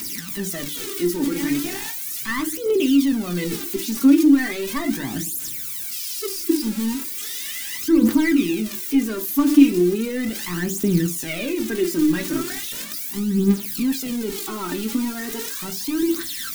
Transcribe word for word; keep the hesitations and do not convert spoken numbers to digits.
essentially, is what we're trying to get at. Asking an Asian woman if she's going to wear a headdress mm-hmm. to a party is a fucking weird-ass thing to say, but it's a microaggression. Mm-hmm. You're saying that, ah, uh, you can wear the costume?